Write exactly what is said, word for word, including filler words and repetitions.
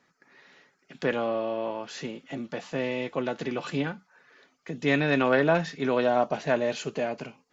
Pero sí, empecé con la trilogía que tiene de novelas y luego ya pasé a leer su teatro.